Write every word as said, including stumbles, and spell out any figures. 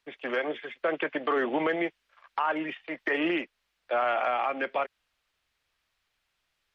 της κυβέρνησης ήταν και την προηγούμενη αλυσιτελή ανεπάρκεια.